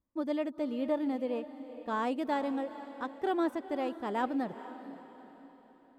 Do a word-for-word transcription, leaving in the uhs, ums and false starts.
മുതലെടുത്ത ലീഡറിനെതിരെ കായിക താരങ്ങൾ അക്രമാസക്തരായി കലാപം നടത്തി.